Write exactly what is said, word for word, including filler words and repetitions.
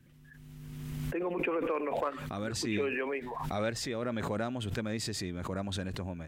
Tengo mucho retorno, Juan. A ver si yo mismo. A ver si ahora mejoramos. Usted me dice si mejoramos en estos momentos.